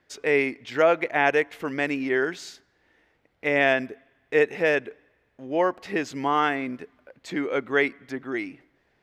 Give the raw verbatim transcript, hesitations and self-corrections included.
A drug addict for many years, and it had warped his mind to a great degree.